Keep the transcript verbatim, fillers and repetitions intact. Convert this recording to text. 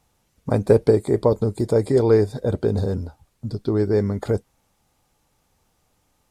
Mae'n debyg eu bod nhw gyda'i gilydd erbyn hyn, ond dydw i ddim yn credu.